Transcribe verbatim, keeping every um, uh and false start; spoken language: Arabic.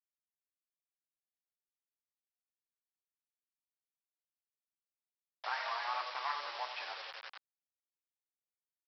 ايوه ايوه انا افتكرت الماتش ده.